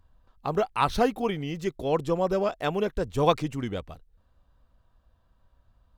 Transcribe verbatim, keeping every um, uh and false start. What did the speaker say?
আমরা আশাই করিনি যে কর জমা দেওয়া এমন একটা জগাখিচুড়ি ব্যাপার!